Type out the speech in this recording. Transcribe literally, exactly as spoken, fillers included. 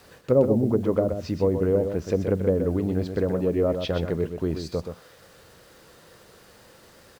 Però comunque giocarsi poi i playoff è sempre bello, quindi noi speriamo di arrivarci anche per questo.